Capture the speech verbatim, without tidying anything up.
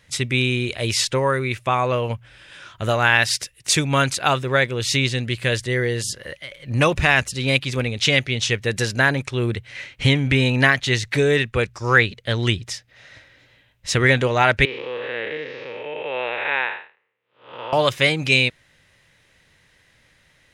to be a story we follow the last two months of the regular season, because there is no path to the Yankees winning a championship that does not include him being not just good, but great, elite. So we're going to do a lot of big Hall of Fame game.